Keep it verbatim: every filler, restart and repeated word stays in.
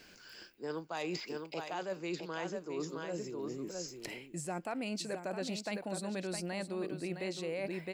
Né, num país que é, é cada vez é mais cada idoso, vez mais Brasil, idoso no Brasil. Exatamente, deputada, a gente está com os números, né, do, do I B G E,